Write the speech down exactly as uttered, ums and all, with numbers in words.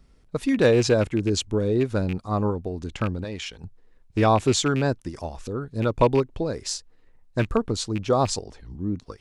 A few days after this brave and honorable determination, the officer met the author in a public place and purposely jostled him rudely.